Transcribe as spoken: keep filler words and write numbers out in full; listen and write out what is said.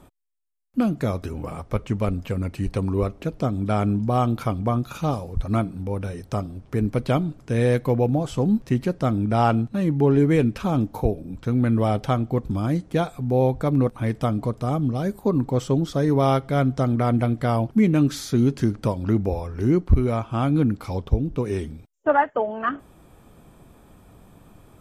ดังกล่าวถึงว่าปัจจุบันเจ้าหน้าที่ตำรวจจะตั้งด่านบางครั้งบางคราวเท่านั้นบ่ได้ตั้งเป็นประจำแต่ก็บ่เหมาะสมที่จะตั้งด่านในบริเวณทางโค้งถึงแม้ว่าทางกฎหมายจะบ่กำหนดให้ตั้งก็ตามหลายคนก็สงสัยว่าการตั้งด่านดังกล่าวมีหนังสือถูกต้องหรือบ่หรือเพื่อหาเงินเข้าถงตัวเองสบายตรงนะ